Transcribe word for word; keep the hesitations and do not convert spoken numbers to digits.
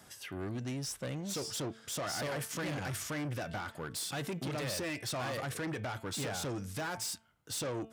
through these things. So, so sorry, so, I, I framed yeah. I framed that backwards. I think you what did. I'm saying, so I, I framed it backwards. Yeah. So, so that's so